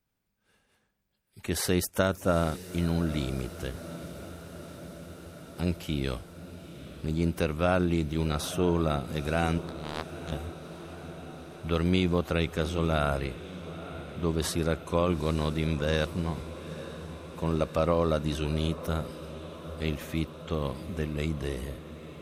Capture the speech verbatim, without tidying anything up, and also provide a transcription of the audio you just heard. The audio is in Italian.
che sei stata in un limite. Anch'io, negli intervalli di una sola e grande, dormivo tra i casolari, dove si raccolgono d'inverno con la parola disunita e il fitto delle idee.